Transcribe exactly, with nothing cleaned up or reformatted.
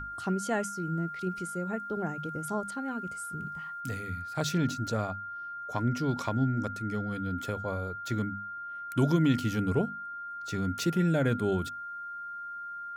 감시할 수 있는 그린피스의 활동을 알게 돼서 참여하게 됐습니다. 네, 사실 진짜 광주 가뭄 같은 경우에는 제가 지금 녹음일 기준으로 지금 칠 일 날에도